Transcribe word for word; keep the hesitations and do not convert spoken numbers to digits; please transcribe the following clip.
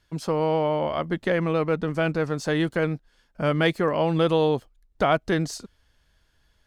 So I became a little bit inventive and say you can uh, make your own little tartins.